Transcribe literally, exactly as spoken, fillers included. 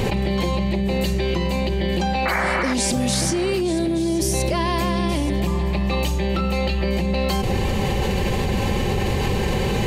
There's mercy in the sky.